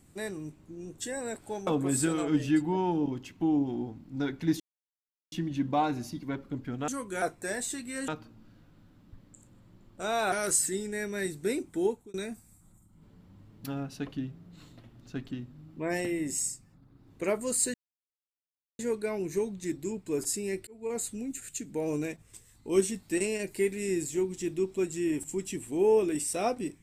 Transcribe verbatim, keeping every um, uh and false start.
né? Não, não tinha, né, como. Não, mas eu, eu digo, né? Tipo, naqueles time de base assim que vai pro campeonato. Jogar até cheguei a... Ah, sim, né? Mas bem pouco, né? Ah, isso aqui. Isso aqui. Mas pra você jogar um jogo de dupla, assim, é que eu gosto muito de futebol, né? Hoje tem aqueles jogos de dupla de futevôlei, sabe?